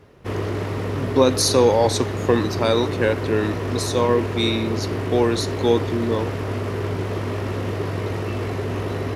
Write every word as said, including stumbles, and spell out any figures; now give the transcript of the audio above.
Bledsoe also performed the title character in Mussorgsky's Boris Godunov.